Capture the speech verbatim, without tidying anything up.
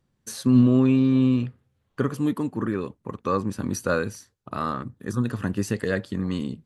Es muy, creo que es muy concurrido por todas mis amistades. Ah, es la única franquicia que hay aquí en mi,